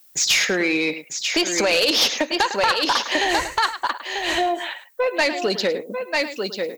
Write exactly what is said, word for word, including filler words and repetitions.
It's true. It's true. This week. This week. But mostly true. But mostly true.